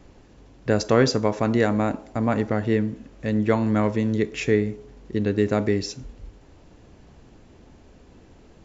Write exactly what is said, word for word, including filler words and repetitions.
There Are stories about Fandi Ahmad Ahmad Ibrahim and Yong Melvin Yik Chye in The Database